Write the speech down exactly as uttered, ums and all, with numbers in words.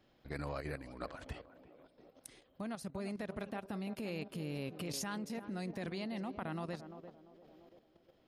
que no va a ir a ninguna parte. Bueno, se puede interpretar también que, que, que Sánchez no interviene, ¿no? Para no des